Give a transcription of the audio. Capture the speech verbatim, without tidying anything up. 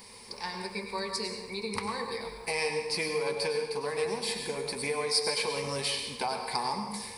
I'm looking forward to meeting more of you. And to, uh, to, to learn English, go to voa special english dot com.